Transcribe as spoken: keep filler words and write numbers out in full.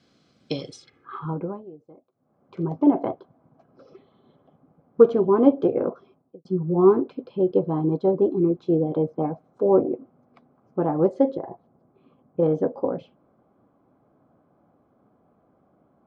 is how do I use it to my benefit? What you want to do is you want to take advantage of the energy that is there for you. What I would suggest is, of course,